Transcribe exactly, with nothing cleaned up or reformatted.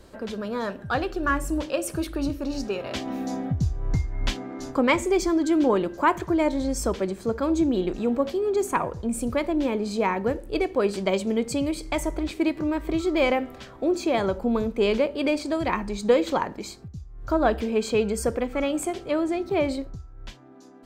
De manhã, olha que máximo esse cuscuz de frigideira. Comece deixando de molho quatro colheres de sopa de flocão de milho e um pouquinho de sal em cinquenta mililitros de água e depois de dez minutinhos é só transferir para uma frigideira. Unte ela com manteiga e deixe dourar dos dois lados. Coloque o recheio de sua preferência, eu usei queijo.